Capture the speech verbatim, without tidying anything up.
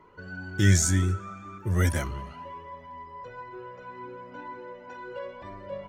Easy Rhythm.